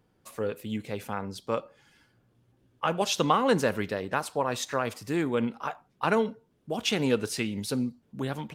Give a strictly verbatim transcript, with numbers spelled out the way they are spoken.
for, for U K fans, but I watch the Marlins every day. That's what I strive to do. And I, I don't watch any other teams, and we haven't